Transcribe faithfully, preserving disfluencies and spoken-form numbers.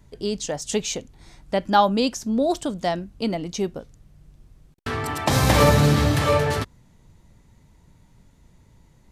age restriction that now makes most of them ineligible.